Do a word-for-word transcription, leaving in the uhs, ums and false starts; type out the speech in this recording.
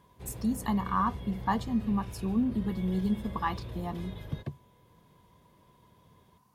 Ist dies eine Art, wie falsche Informationen über die Medien verbreitet werden?